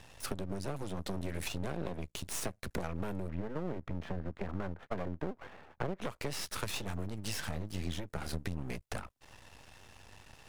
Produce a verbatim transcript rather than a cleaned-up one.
de Mozart, vous entendiez le final avec Itzhak Perlman au violon et Pinchas Zuckerman à l'alto, avec l'orchestre philharmonique d'Israël dirigé par Zubin Mehta.